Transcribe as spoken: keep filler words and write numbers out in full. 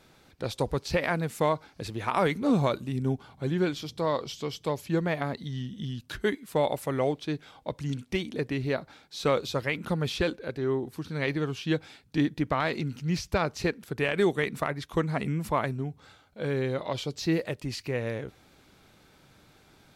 der står på tæerne for, altså vi har jo ikke noget hold lige nu, og alligevel så står, står, står firmaer i, i kø for at få lov til at blive en del af det her. Så, så rent kommercielt er det jo fuldstændig rigtigt, hvad du siger. Det, det er bare en gnist, der er tændt, for det er det jo rent faktisk kun herindefra endnu. Øh, og så til, at det skal